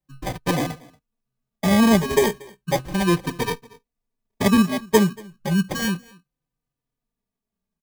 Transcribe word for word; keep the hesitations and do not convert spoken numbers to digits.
അതിൽ മൊത്തം